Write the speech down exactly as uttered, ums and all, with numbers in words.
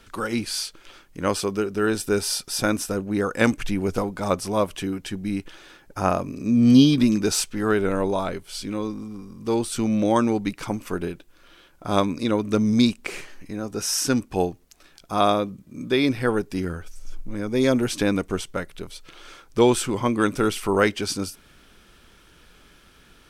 grace. You know, so there there is this sense that we are empty without God's love, to to be um, needing the Spirit in our lives. You know, those who mourn will be comforted. Um, you know, the meek, you know, the simple, uh, they inherit the earth. You know, they understand the perspectives. Those who hunger and thirst for righteousness,